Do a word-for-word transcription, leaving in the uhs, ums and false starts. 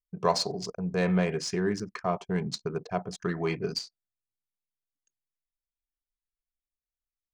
Brussels and there made a series of cartoons for the tapestry weavers.